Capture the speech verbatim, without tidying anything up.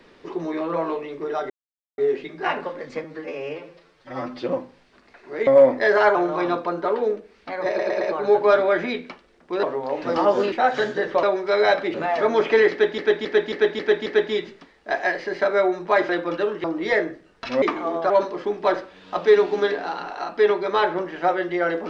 Como io non lo dico là che si incarca per sempre. Ah, ciò. E era un buon pantalone. E comunque ero così. Ah oui, ça c'était ça. Un cagapi. Comme que les petits petits petits petits petits petits. Se sapeva un paio fai pantaloni un diem. Stavo su un pas appena come appena che marzo non si sa vendere le